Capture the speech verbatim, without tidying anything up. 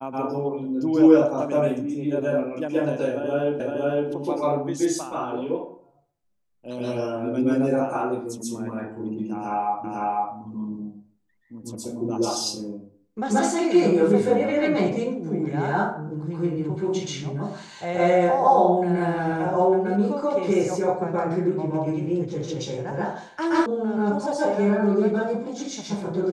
con due appartamenti del piano terra e posso fare un vespaio eh, in maniera tale che insomma ecco, l'umidità non, non si accumulasse. Ma sai che io mi fa venire in mente in Puglia, quindi un po' vicino, eh, ho, un, ho un amico che si occupa anche lui di mobili vintage, eccetera, ha una cosa che erano dei bagni pubblici, ci ha fatto